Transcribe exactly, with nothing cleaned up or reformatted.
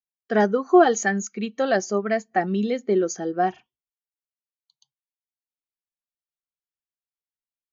Tradujo al sánscrito las obras tamiles de los Alvar.